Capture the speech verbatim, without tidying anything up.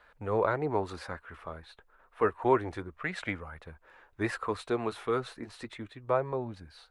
No animals are sacrificed, for according to the priestly writer, this custom was first instituted by Moses.